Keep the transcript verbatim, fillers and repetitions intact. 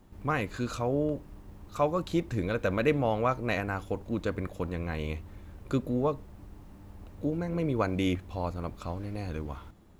ไม่คือเขาเขาก็คิดถึงอะไรแต่ไม่ได้มองว่าในอนาคตกูจะเป็นคนยังไงไงคือกูว่ากูแม่งไม่มีวันดีพอสำหรับเขาแน่ๆเลยว่ะ